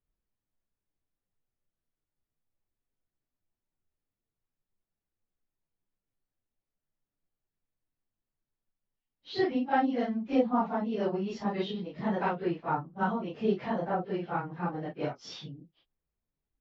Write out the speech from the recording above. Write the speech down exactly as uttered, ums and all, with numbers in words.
视频翻译跟电话翻译的唯一差别就是你看得到对方，然后你可以看得到对方他们的表情。